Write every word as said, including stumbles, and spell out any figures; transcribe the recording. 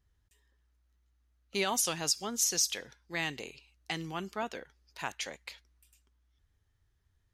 He also has one sister, Randy, and one brother, Patrick.